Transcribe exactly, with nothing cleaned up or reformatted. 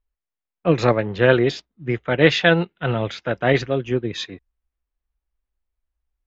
Els evangelis difereixen en els detalls del judici.